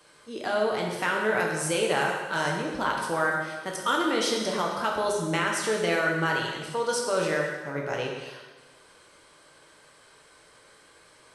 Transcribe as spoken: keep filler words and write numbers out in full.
C E O and founder of Zeta, a new platform that's on a mission to help couples master their money. And full disclosure, everybody,